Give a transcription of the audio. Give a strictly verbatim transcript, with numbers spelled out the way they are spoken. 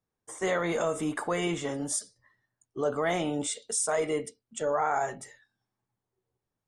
Theory of equations, Lagrange cited Girard.